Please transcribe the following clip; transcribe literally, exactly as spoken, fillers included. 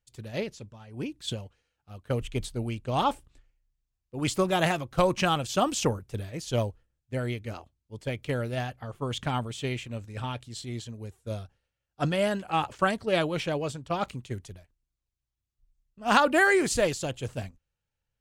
today. It's a bye week, so uh, Coach gets the week off. But we still got to have a coach on of some sort today, so there you go. We'll take care of that. Our first conversation of the hockey season with uh, a man, uh, frankly, I wish I wasn't talking to today. How dare you say such a thing?